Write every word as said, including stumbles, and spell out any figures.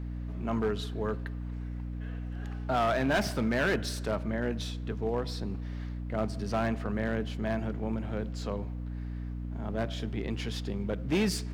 numbers work. Uh, and that's the marriage stuff, marriage, divorce, and God's design for marriage, manhood, womanhood. So uh, that should be interesting. But these